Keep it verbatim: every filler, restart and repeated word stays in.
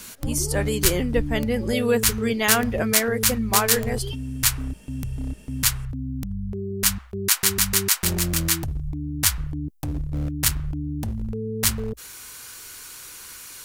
He studied independently with renowned American modernist